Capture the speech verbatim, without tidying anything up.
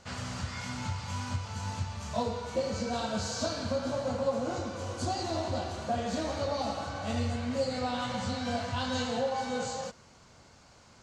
Ook deze dames zijn vertrokken voor hun tweede ronde bij de zilveren baan. En in de middenbaan zien we aan de Hollanders